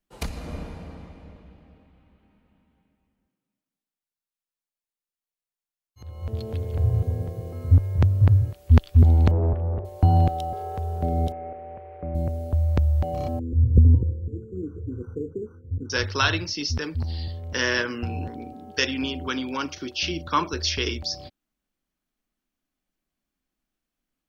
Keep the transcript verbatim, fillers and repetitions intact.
The cladding system um, that you need when you want to achieve complex shapes